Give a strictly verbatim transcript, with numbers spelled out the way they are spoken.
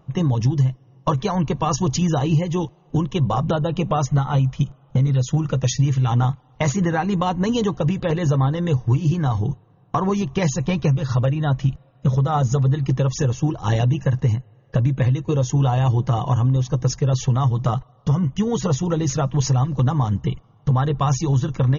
मौजूद है, और क्या उनके पास वो चीज आई है जो उनके बाप दादा के पास ना आई थी, यानी रसूल का तशरीफ लाना ऐसी निराली बात नहीं है जो कभी पहले जमाने में हुई ही ना हो, और वो ये कह सकें कि हमें खबर ही ना थी कि खुदा अज़्ज़ा वजल की तरफ से रसूल आया भी करते हैं। कभी पहले कोई रसूल आया होता और हमने उसका तज़किरा सुना होता तो हम क्यों उस रसूल अलैहिस्सलातु वस्सलाम को ना मानते। तुम्हारे पास ये उज़्र करने